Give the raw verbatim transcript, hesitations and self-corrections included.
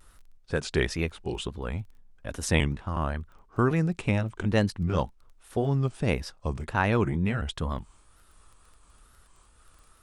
said Stacy explosively, at the same time hurling the can of condensed milk full in the face of the coyote nearest to him.